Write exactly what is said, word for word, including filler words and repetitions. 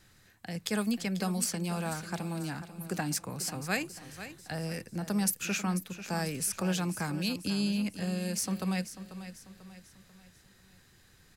kierownikiem domu seniora Harmonia w Gdańsku-Osowej. Natomiast przyszłam tutaj z koleżankami i są to moje